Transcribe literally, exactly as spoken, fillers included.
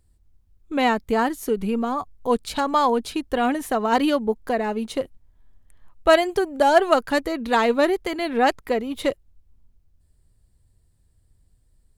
મેં અત્યાર સુધીમાં ઓછામાં ઓછી ત્રણ સવારીઓ બુક કરાવી છે, પરંતુ દર વખતે ડ્રાઈવરે તેને રદ કરી છે.